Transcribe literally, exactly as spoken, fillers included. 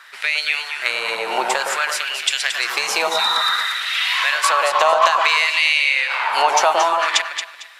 Empeño, eh, mucho esfuerzo, mucho sacrificio, pero sobre todo también eh, mucho amor, mucha